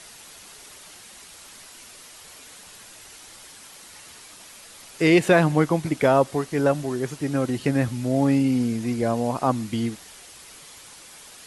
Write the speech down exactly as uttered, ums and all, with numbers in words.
Esa es muy complicada porque la hamburguesa tiene orígenes muy, digamos, ambiguos.